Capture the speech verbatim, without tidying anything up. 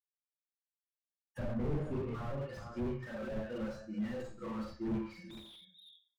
També afirmava que Speed carregava les pinedes com a espírics.